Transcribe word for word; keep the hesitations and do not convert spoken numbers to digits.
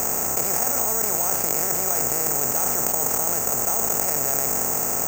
If you haven't already watched the interview I did with Doctor Paul Thomas about the pandemic,